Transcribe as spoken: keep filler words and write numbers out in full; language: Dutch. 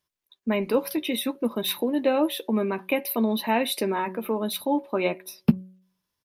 Mijn dochtertje zoekt nog een schoenendoos om een maquette van ons huis te maken voor een schoolproject.